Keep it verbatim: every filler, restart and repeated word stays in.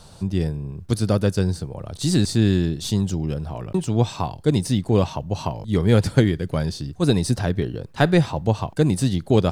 有点不知道在争什么了。即使是新竹人好了，新竹好跟你自己过得好不好有没有特别的关系？或者你是台北人，台北好不好跟你自己过得